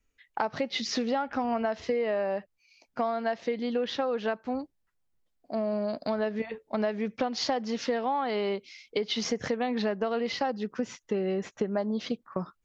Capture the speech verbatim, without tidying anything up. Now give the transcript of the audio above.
Après, tu te souviens quand on a fait, euh, quand on a fait l'île aux chats au Japon, on, on a vu, on a vu plein de chats différents et, et tu sais très bien que j'adore les chats. Du coup, c'était, c'était magnifique, quoi.